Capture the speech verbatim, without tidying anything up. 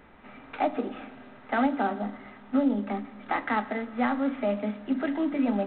Atriz, talentosa, bonita, está cá para desejar boas festas e porque me pediu muito